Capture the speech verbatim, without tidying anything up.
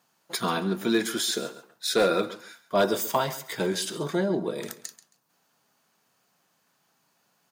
At one time, the village was ser- served by the Fife Coast Railway.